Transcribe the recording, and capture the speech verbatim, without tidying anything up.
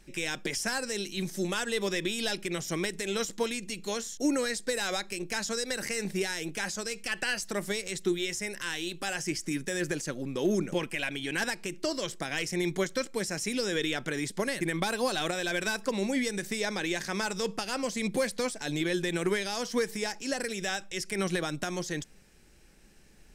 que a pesar del infumable vodevil al que nos someten los políticos, uno esperaba que en caso de emergencia, en caso de catástrofe, estuviesen ahí para asistirte desde el segundo uno, porque la millonada que todos pagáis en impuestos, pues así lo debería predisponer. Sin embargo, a la hora de la verdad, como muy bien decía María Jamardo, pagamos impuestos al nivel de Noruega o Suecia y la realidad es que nos levantamos en